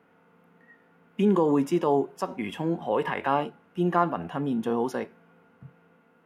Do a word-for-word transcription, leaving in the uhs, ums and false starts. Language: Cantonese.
邊個會知道鰂魚涌海堤街邊間雲吞麵最好食